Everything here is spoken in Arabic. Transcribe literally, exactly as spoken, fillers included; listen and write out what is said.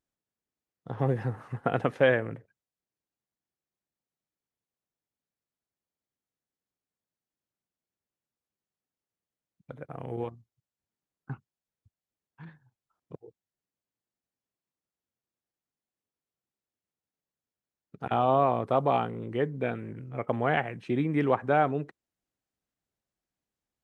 أنا فاهم. هو آه طبعًا جدًا، رقم واحد شيرين دي لوحدها ممكن